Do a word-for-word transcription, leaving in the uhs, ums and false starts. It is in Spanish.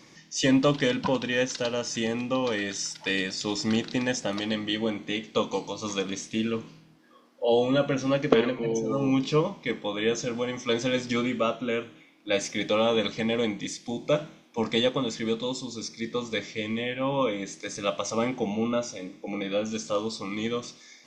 Siento que él podría estar haciendo este sus mítines también en vivo en TikTok o cosas del estilo. O una persona que también he pensado Pero, mucho que podría ser buena influencer es Judy Butler, la escritora del género en disputa, porque ella cuando escribió todos sus escritos de género este, se la pasaba en comunas, en comunidades de Estados Unidos.